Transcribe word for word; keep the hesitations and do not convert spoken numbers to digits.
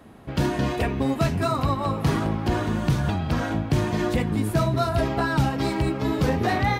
Tempo vacances, jet qui s'envole, paradis pour rêver.